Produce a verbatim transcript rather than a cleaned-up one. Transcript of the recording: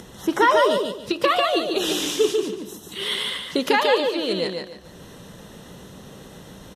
Fica aí, fica aí. Fica aí, filha.